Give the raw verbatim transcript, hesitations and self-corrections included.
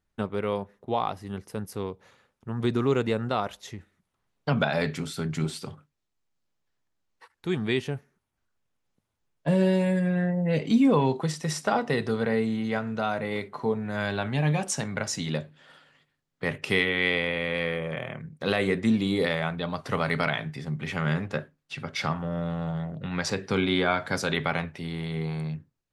No, però quasi, nel senso non vedo l'ora di andarci. Vabbè, è giusto, è giusto. Tu invece? Eh, io quest'estate dovrei andare con la mia ragazza in Brasile, perché lei è di lì e andiamo a trovare i parenti, semplicemente. Ci facciamo un mesetto lì a casa dei parenti